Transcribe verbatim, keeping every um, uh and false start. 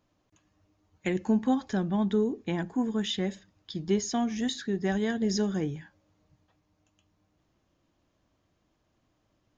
Elle comporte un bandeau et un couvre-chef qui descend jusque derrière les oreilles.